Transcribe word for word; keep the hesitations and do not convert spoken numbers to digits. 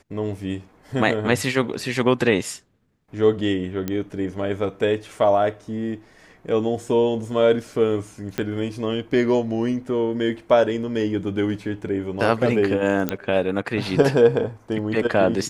Não vi. Mas, mas você jogou, você jogou o três? Joguei, joguei o três, mas até te falar que eu não sou um dos maiores fãs. Infelizmente não me pegou muito, eu meio que parei no meio do The Witcher três, eu não Tá acabei. brincando, cara, eu não acredito. Tem Que muita pecado. gente.